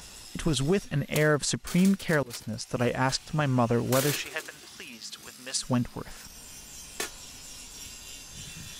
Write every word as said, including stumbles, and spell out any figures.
It was with an air of supreme carelessness that I asked my mother whether she had been pleased with Miss Wentworth.